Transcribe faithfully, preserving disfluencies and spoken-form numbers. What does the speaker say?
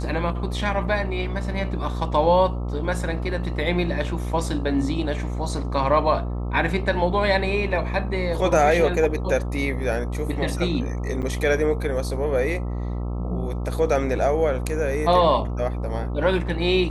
انا ما كنتش اعرف بقى ان مثلا هي بتبقى خطوات مثلا كده بتتعمل، اشوف فاصل بنزين، اشوف فاصل كهرباء. عارف انت الموضوع يعني ايه لو حد خدها ايوه كده بروفيشنال. بالترتيب، يعني تشوف مثلا بالترتيب. المشكله دي ممكن يبقى سببها ايه، وتاخدها من الاول كده ايه، تمشي اه واحده واحده معاك. الراجل كان ايه